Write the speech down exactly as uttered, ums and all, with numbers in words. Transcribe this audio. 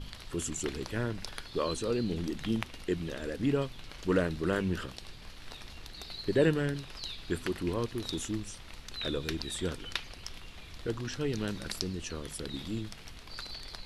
فصوص الحکم و آثار محی الدین ابن عربی را بلند بلند می‌خواند. پدر من به فتوحات و فصوص علاقه بسیار داشت و گوش‌های من از سن چهار سالگی